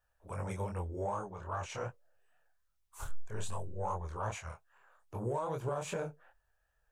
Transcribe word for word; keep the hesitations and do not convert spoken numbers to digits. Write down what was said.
When are we going to war with Russia? There's no war with Russia. The war with Russia